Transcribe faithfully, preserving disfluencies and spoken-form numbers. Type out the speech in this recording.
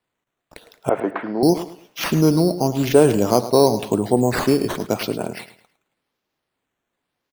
Avec humour, Simenon envisage les rapports entre le romancier et son personnage.